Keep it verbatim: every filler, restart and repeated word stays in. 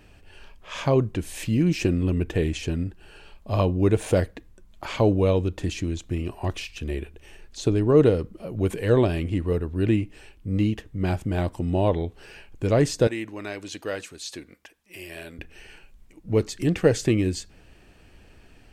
how diffusion limitation uh, would affect how well the tissue is being oxygenated. So they wrote a, with Erlang, he wrote a really neat mathematical model that I studied when I was a graduate student. And what's interesting is